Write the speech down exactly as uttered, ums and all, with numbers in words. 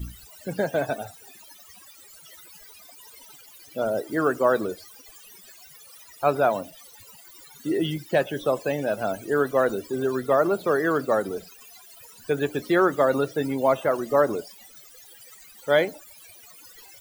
uh, irregardless. How's that one? You, you catch yourself saying that, huh? Irregardless. Is it regardless or irregardless? Because if it's irregardless, then you wash out regardless. Right?